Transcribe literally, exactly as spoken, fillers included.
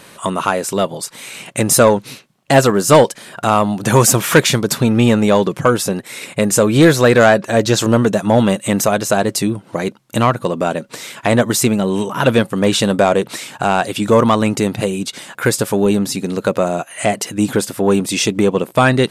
on the highest levels. And so as a result, um, there was some friction between me and the older person. And so years later, I, I just remembered that moment. And so I decided to write an article about it. I ended up receiving a lot of information about it. Uh, if you go to my LinkedIn page, Christopher Williams, you can look up uh, at the Christopher Williams. You should be able to find it.